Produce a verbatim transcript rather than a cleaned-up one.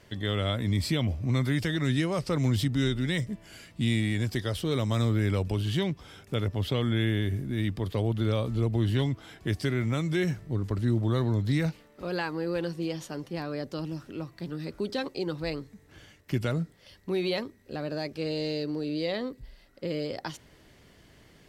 Que ahora iniciamos una entrevista que nos lleva hasta el municipio de Tuinés y en este caso de la mano de la oposición, la responsable y portavoz de la, de la oposición, Esther Hernández, por el Partido Popular. Buenos días. Hola, muy buenos días, Santiago, y a todos los, los que nos escuchan y nos ven. ¿Qué tal? Muy bien, la verdad que muy bien. Eh, hasta